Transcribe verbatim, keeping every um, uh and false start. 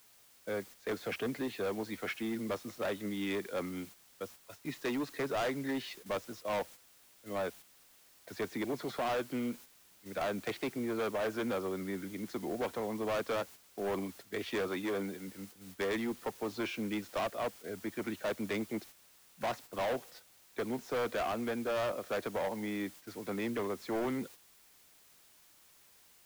äh, selbstverständlich. Da muss ich verstehen, was ist eigentlich, ähm, was, was ist der Use Case eigentlich, was ist auch mal, das jetzige Nutzungsverhalten mit allen Techniken, die dabei sind, also die Nutzerbeobachtung und so weiter, und welche, also hier in, in, in Value Proposition, Lean Startup äh, Begrifflichkeiten denkend, was braucht der Nutzer, der Anwender, vielleicht aber auch irgendwie das Unternehmen, der Organisation,